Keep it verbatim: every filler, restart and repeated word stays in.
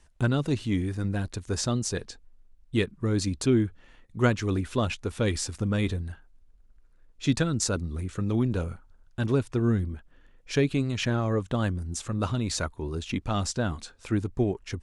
another hue than that of the sunset, yet rosy too, gradually flushed the face of the maiden. She turned suddenly from the window and left the room, shaking a shower of diamonds from the honeysuckle as she passed out through the porch